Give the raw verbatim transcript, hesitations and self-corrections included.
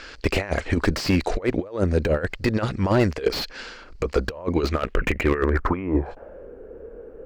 The cat, who could see quite well in the dark, did not mind this, but the dog was not particularly pleased.